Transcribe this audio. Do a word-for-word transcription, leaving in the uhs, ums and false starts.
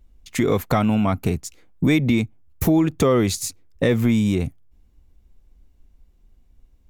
history of Kano market wey dey pull tourists every year.